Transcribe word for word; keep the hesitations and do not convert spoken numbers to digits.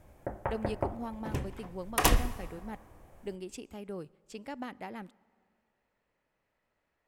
Đồng Nhi cũng hoang mang với tình huống mà cô đang phải đối mặt. Đừng nghĩ chị thay đổi, chính các bạn đã làm